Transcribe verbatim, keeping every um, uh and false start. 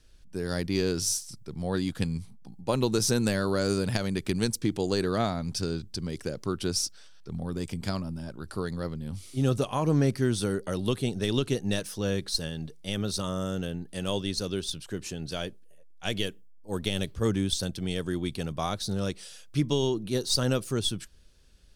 Their idea is the more you can bundle this in there rather than having to convince people later on to, to make that purchase, the more they can count on that recurring revenue. You know, the automakers are, are looking, they look at Netflix and Amazon and, and all these other subscriptions. I, I get organic produce sent to me every week in a box, and they're like, people get sign up for a subscription